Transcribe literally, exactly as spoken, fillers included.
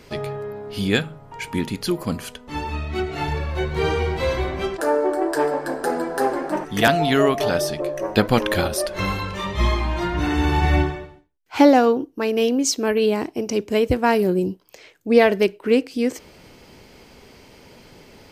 Hier spielt die Zukunft. Young Euro Classic, der Podcast. Hello, my name is Maria and I play the violin. We are the Greek Youth